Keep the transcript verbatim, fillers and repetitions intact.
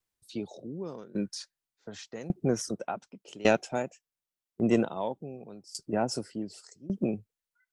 viel Ruhe und Verständnis und Abgeklärtheit in den Augen und ja, so viel Frieden.